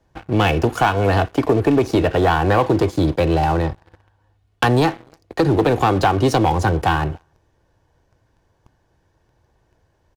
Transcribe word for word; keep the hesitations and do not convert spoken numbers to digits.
ใหม่ทุกครั้งนะครับที่คุณขึ้นไปขี่จักรยานแม้ว่าคุณจะขี่เป็นแล้วเนี่ยอันเนี้ยก็ถือว่าเป็นความจำที่สมองสั่งการ